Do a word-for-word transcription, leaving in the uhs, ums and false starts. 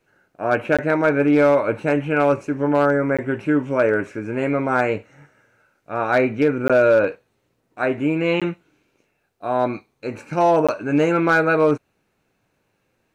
Uh, check out my video, attention all Super Mario Maker two players, because the name of my, uh, I give the I D name, um, it's called, the name of my level